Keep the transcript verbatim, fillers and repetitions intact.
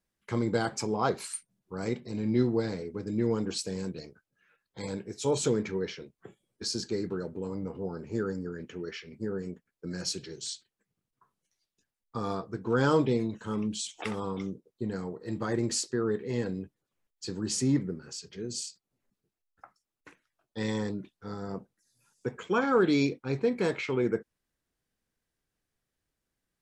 coming back to life, right? In a new way, with a new understanding. And it's also intuition. This is Gabriel blowing the horn, hearing your intuition, hearing the messages. Uh, the grounding comes from, you know, inviting spirit in to receive the messages. And uh, the clarity, I think actually the